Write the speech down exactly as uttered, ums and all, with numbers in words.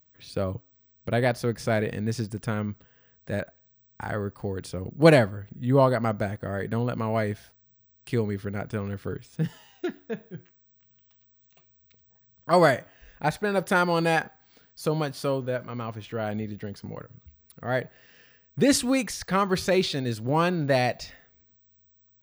So, but I got so excited, and this is the time that I record. So whatever, you all got my back. All right. Don't let my wife kill me for not telling her first. All right. I spent enough time on that, so much so that my mouth is dry. I need to drink some water. All right. This week's conversation is one that